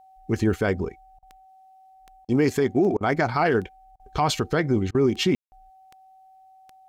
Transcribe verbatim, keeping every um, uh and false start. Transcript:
with your Fegly. You may think, ooh, when I got hired, the cost for Fegly was really cheap.